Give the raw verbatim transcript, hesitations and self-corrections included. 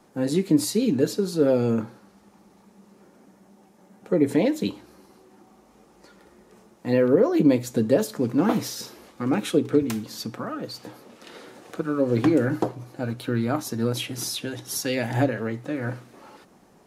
As you can see, this is uh, pretty fancy. And it really makes the desk look nice. I'm actually pretty surprised. Put it over here out of curiosity. Let's just, just say I had it right there.